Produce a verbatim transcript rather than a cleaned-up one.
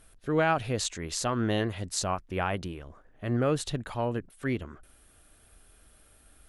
Throughout history, some men had sought the ideal, and most had called it freedom.